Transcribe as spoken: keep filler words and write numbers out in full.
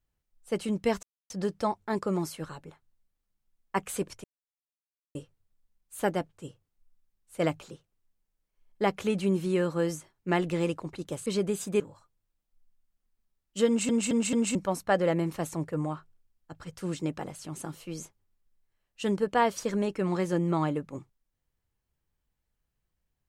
C'est une perte de temps incommensurable. Accepter, s'adapter, c'est la clé. La clé d'une vie heureuse, malgré les complications. J'ai décidé pour. Je ne, je, ne, je, ne, je, ne, je ne pense pas de la même façon que moi. Après tout, je n'ai pas la science infuse. Je ne peux pas affirmer que mon raisonnement est le bon.